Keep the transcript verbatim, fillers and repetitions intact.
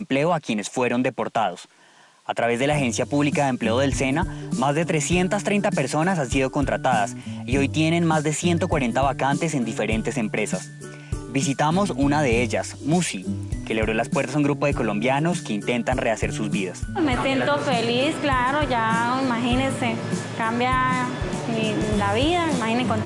empleo a quienes fueron deportados. A través de la Agencia Pública de Empleo del SENA, más de trescientas treinta personas han sido contratadas y hoy tienen más de ciento cuarenta vacantes en diferentes empresas. Visitamos una de ellas, Musi, que le abrió las puertas a un grupo de colombianos que intentan rehacer sus vidas. Me siento feliz, claro, ya imagínense, cambia la vida, imagínense.